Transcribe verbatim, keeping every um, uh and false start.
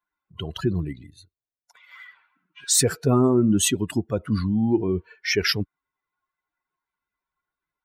d'entrer dans l'Église. Certains ne s'y retrouvent pas toujours, euh, cherchant